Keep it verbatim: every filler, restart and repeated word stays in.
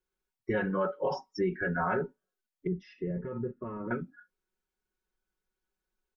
Der Nord-Ostsee-Kanal wird stärker befahren.